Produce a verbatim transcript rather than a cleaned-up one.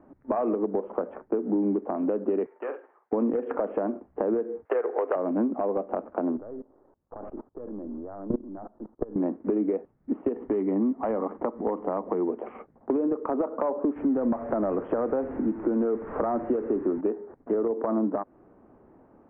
Barlığı boşqa çıktı. Bugünkü tanda direkter onu eş kaçan Sovetler Odağı'nın alga tatkanınday faşistlermen, yani nasistlermen birge üstesbegenin ayağıstap ortağa koyup otur. Bu endi Kazak halkı üçün de maktanalık çağda. İlk günü Fransiya seçildi. Avrupa'nın